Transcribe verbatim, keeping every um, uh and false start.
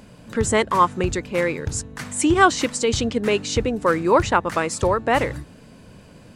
percent off major carriers. See how ShipStation can make shipping for your Shopify store better.